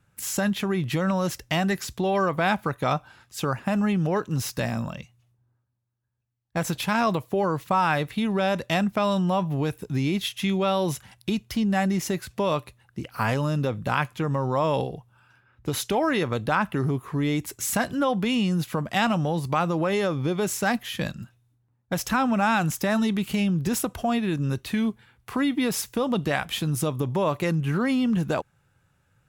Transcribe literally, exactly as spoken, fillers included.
century journalist and explorer of Africa, Sir Henry Morton Stanley. As a child of four or five, he read and fell in love with the H G Wells eighteen ninety-six book, The Island of Doctor Moreau, the story of a doctor who creates sentinel beings from animals by the way of vivisection. As time went on, Stanley became disappointed in the two previous film adaptations of the book and dreamed that